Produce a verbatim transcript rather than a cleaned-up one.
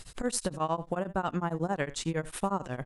First of all, what about my letter to your father?